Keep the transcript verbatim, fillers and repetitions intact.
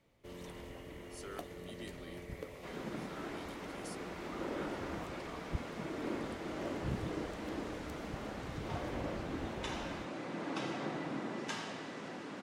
Served immediately.